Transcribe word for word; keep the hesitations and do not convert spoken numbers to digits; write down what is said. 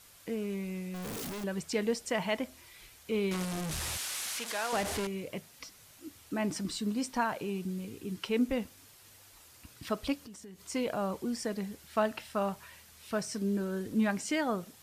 øh, eller hvis de har lyst til at have det. Øh, det gør jo, at, øh, at man som journalist har en, en kæmpe forpligtelse til at udsætte folk for, for sådan noget nuanceret